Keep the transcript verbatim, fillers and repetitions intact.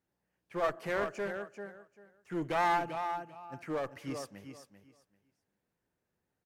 through our character, through God, and through our peacemaking.